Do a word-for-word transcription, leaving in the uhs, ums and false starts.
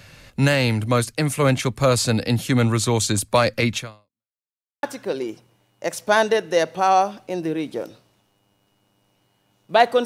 named most influential person in human resources by H R. Dramatically expanded their power in the region. By